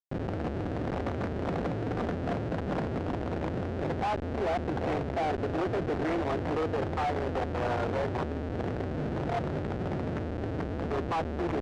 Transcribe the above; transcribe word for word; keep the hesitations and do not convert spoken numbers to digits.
That's left and same side, but look at the green one, a little bit higher than the red one.